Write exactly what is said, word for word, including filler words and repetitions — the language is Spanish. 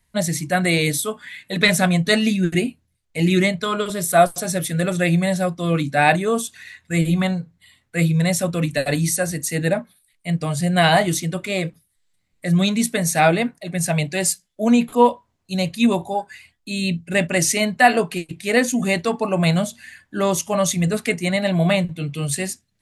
necesitan de eso. El pensamiento es libre, es libre en todos los estados, a excepción de los regímenes autoritarios, régimen, regímenes autoritaristas, etcétera. Entonces, nada, yo siento que es muy indispensable. El pensamiento es único, inequívoco y representa lo que quiere el sujeto, por lo menos los conocimientos que tiene en el momento. Entonces,